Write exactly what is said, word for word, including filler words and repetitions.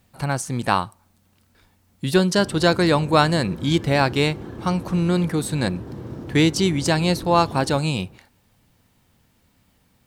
나타났습니다. 유전자 조작을 연구하는 이 대학의 황쿤룬 교수는 돼지 위장의 소화 과정이